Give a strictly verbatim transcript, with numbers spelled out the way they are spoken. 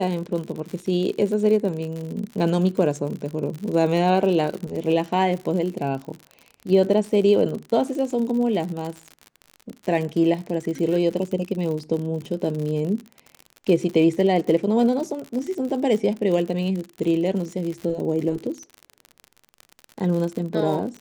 en pronto, porque sí, esa serie también ganó mi corazón, te juro. O sea, me daba rela- me relajada después del trabajo. Y otra serie, bueno, todas esas son como las más tranquilas, por así decirlo. Y otra serie que me gustó mucho también, que si te viste la del teléfono, bueno, no son, no sé si son tan parecidas, pero igual también es thriller. No sé si has visto The White Lotus, algunas No, temporadas.